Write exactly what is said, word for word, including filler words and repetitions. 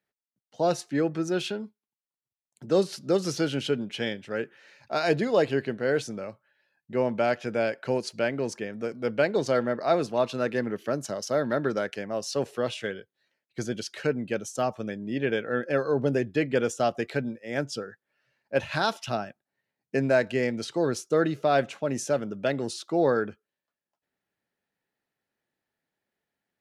plus field position, those those decisions shouldn't change, right? I, I do like your comparison though. Going back to that Colts Bengals game, the the Bengals. I remember I was watching that game at a friend's house. I remember that game. I was so frustrated because they just couldn't get a stop when they needed it, or or when they did get a stop, they couldn't answer. At halftime in that game, the score was thirty-five twenty-seven. The Bengals scored